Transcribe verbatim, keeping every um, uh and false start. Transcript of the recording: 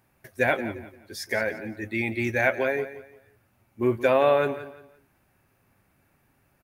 that and just got into D and D that way. Moved on.